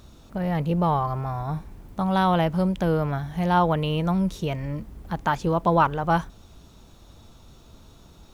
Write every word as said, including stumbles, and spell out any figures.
ก็อย่างที่บอกอะหมอต้องเล่าอะไรเพิ่มเติมอะให้เล่าวันนี้ต้องเขียนอัตชีวประวัติแล้วปะ